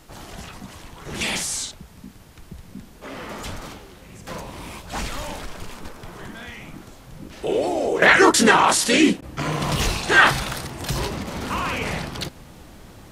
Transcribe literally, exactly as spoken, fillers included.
Yes! Oh, that looks nasty! Ha!